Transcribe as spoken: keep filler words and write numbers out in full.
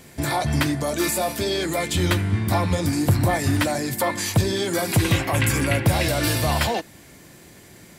Not me, but it's a fair at you. I'ma live my life up here until until I die. I live a home.